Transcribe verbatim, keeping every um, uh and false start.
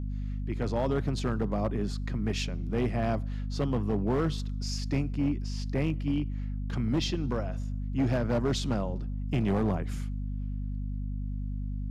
because all they're concerned about is commission. They have some of the worst, stinky, stanky commission breath you have ever smelled in your life.